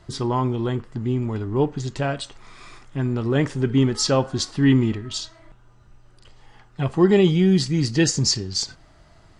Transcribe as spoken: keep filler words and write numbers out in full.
along the length of the beam where the rope is attached, and the length of the beam itself is three meters. Now if we're going to use these distances,